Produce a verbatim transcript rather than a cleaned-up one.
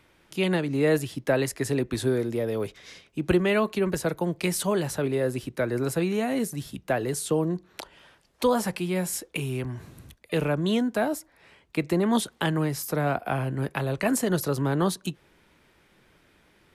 Aquí en Habilidades Digitales, que es el episodio del día de hoy. Y primero quiero empezar con qué son las habilidades digitales. Las habilidades digitales son todas aquellas eh, herramientas que tenemos a nuestra, a, al alcance de nuestras manos y